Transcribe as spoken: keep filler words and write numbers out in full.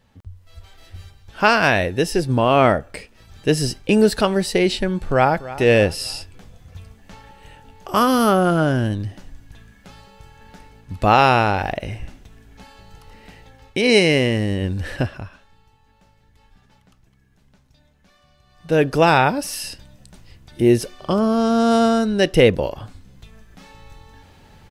Hi, this is Mark. This is English Conversation Practice. On, by, in. The glass is on the table.